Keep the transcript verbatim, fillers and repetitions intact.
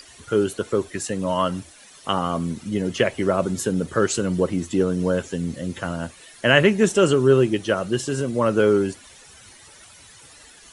opposed to focusing on, um, you know, Jackie Robinson, the person and what he's dealing with, and, and kind of, and I think this does a really good job. This isn't one of those